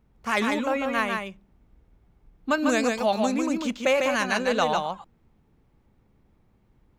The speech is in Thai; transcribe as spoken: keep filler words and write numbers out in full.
ถ่ายรูปแล้วยังไงมันเหมือนกับของมึงที่มึงคิดเป๊ะขนาดนั้นเลยเหรอ